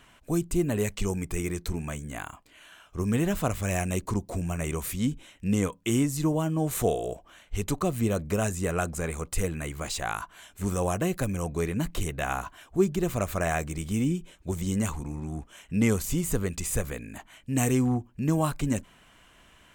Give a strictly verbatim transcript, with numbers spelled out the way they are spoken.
gwa itĩna rĩa kilomita igĩrĩ turuma inya. Rũmĩrĩra barabara ya Naikuru kuma Nairobi nĩyo A zero one zero four hĩtũka Villa Grazia Luxury Hotel Naivasha. Thutha wa ndagĩka mĩrongo ĩrĩ na kenda wĩingĩre barabara ya Girigiri gũthiĩ Nyahururu nĩyo C seventy seven na rĩu nĩ wakinya